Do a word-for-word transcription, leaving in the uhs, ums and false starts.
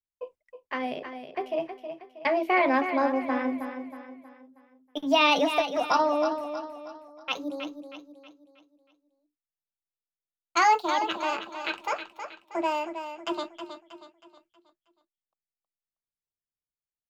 I I okay, okay. I mean, fair enough, Marvel fans. Yeah, you're still you're old at uni. Oh, okay, the the actor or the okay, okay, okay.